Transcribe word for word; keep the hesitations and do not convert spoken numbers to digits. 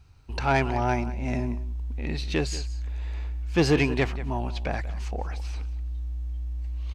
timeline and is just visiting different moments back and forth.